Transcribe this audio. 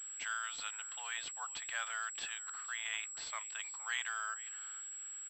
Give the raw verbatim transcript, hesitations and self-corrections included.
and employees work together to create something greater